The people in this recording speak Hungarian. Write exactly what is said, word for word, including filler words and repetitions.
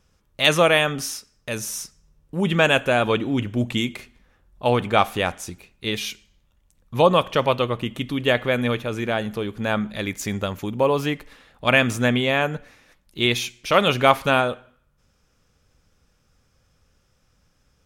Ez a Rams, ez úgy menetel, vagy úgy bukik, ahogy Goff játszik. És vannak csapatok, akik ki tudják venni, hogyha az irányítójuk nem elit szinten futballozik. A Rams nem ilyen, és sajnos Goffnál